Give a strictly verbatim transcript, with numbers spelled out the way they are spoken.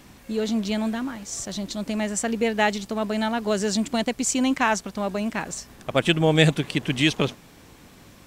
E hoje em dia não dá mais. A gente não tem mais essa liberdade de tomar banho na lagoa. Às vezes a gente põe até piscina em casa para tomar banho em casa. A partir do momento que tu diz para